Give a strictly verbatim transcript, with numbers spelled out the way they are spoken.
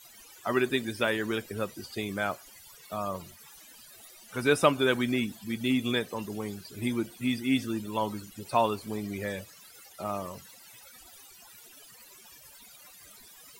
I really think that Zaire really can help this team out. Um, because there's something that we need. We need length on the wings, and he would he's easily the longest, the tallest wing we have. Um,